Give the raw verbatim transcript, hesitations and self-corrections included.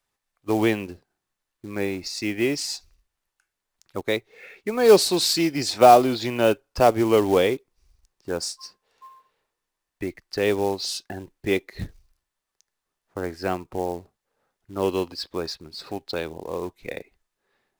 the wind. You may see this. Okay, you may also see these values in a tabular way. Just pick tables and pick, for example, nodal displacements, full table. Okay,